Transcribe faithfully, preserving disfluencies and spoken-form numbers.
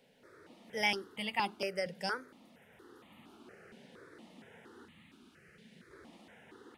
ലെങ്ത്തിൽ കട്ട് ചെയ്തെടുക്കാം.